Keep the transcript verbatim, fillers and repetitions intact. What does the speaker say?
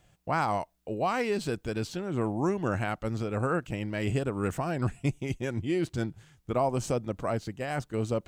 wow, why is it that as soon as a rumor happens that a hurricane may hit a refinery in Houston, that all of a sudden the price of gas goes up